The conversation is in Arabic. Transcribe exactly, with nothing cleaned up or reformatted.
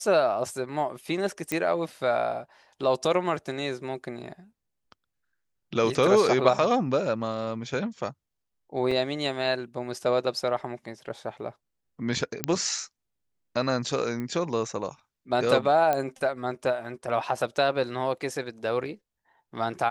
بس اصل ما في ناس كتير قوي، ف لو تارو مارتينيز ممكن ي- لو طارق يترشح يبقى لها. حرام بقى، ما مش هينفع. ويمين يامال بمستواه ده بصراحة ممكن يترشح لها. مش بص، انا ان شاء ان شاء الله صلاح. ما انت يا رب. بقى انت ما انت انت لو حسبتها بان هو كسب الدوري، ما انت